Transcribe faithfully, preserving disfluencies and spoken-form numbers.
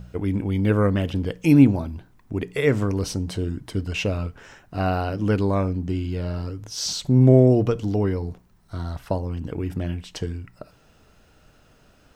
We we never imagined that anyone would ever listen to, to the show, uh, let alone the uh, small but loyal uh, following that we've managed to